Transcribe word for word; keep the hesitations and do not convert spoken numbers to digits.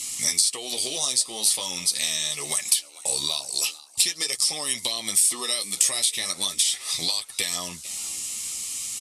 and stole the whole high school's phones and went. Oh, lol. Kid made a chlorine bomb and threw it out in the trash can at lunch. Lockdown.